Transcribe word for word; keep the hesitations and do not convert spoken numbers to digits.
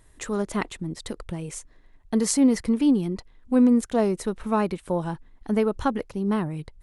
sexual attachment took place, and as soon as convenient, women's clothes were provided for her, and they were publicly married.